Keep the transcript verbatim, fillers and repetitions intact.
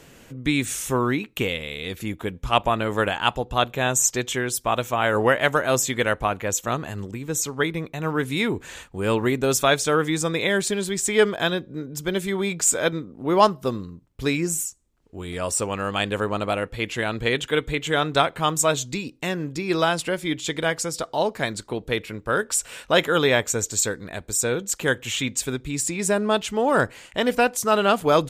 Be freaky if you could pop on over to Apple Podcasts, Stitcher, Spotify, or wherever else you get our podcast from and leave us a rating and a review. We'll read those five-star reviews on the air as soon as we see them, and it, it's been a few weeks, and we want them. Please? We also want to remind everyone about our Patreon page. Go to patreon.com slash DND Last Refuge to get access to all kinds of cool patron perks, like early access to certain episodes, character sheets for the P Cs, and much more. And if that's not enough, well,